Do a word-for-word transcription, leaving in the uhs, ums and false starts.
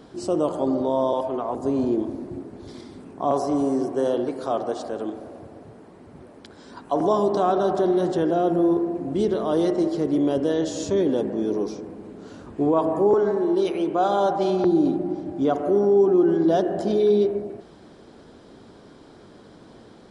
Sadakallahul azim. Aziz, değerli kardeşlerim, Allah-u Teala Celle Celaluhu bir ayet-i kerimede şöyle buyurur: وَقُلْ لِعِبَادِي يَقُولُ الَّتِي